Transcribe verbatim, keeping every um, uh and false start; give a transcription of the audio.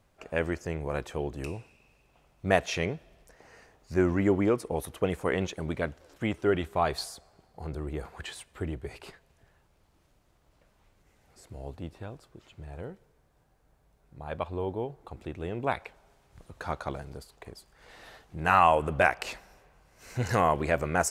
Everything what I told you. Matching. The rear wheels also twenty-four inch, and we got three thirty-fives on the rear, which is pretty big. Small details which matter. Maybach logo completely in black. A car color in this case. Now the back. Oh, we have a massive